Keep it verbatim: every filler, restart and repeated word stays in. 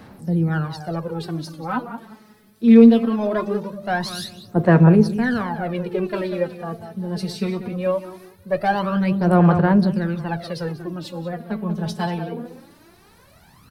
derivades de la pobresa menstrual i lluny de promoure conductes paternalistes, reivindiquem que la llibertat de decisió i opinió de cada dona i cada home trans a través de l'accés a la informació oberta, contrastada i lliure.